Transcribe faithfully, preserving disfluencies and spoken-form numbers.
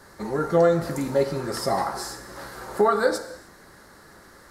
We're going to be making the sauce. For this,